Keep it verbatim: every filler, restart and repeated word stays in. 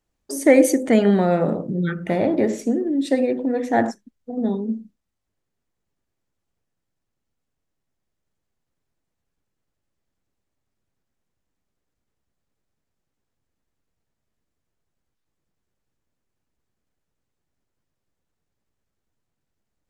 Não sei se tem uma matéria assim, não cheguei a conversar disso, não.